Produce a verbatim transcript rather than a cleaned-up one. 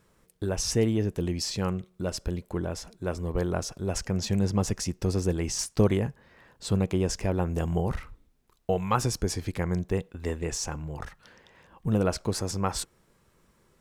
Las series de televisión, las películas, las novelas, las canciones más exitosas de la historia son aquellas que hablan de amor, o más específicamente de desamor. Una de las cosas más